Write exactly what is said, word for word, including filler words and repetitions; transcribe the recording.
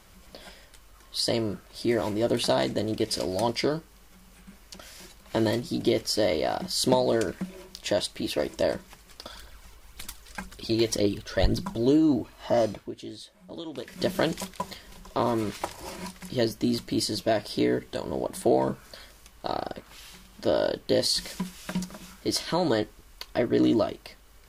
Same here on the other side. Then he gets a launcher. And then he gets a uh, smaller chest piece right there. He gets a TransBlue head, which is a little bit different. Um, he has these pieces back here. Don't know what for. Uh, the disc. His helmet, I really like.